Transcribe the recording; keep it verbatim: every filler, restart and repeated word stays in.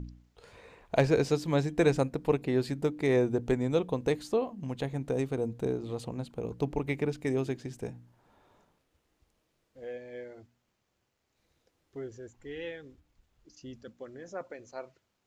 Eso, eso es más interesante porque yo siento que dependiendo del contexto, mucha gente da diferentes razones, pero ¿tú por qué crees que Dios existe? Eh, pues es que si te pones a pensar